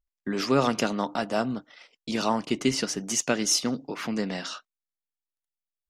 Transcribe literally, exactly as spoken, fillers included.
Le joueur incarnant Adam ira enquêter sur cette disparition au fond des mers.